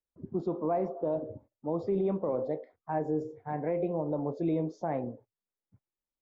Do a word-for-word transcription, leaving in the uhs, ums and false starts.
who supervised the Mausoleum project, has his handwriting on the mausoleum sign.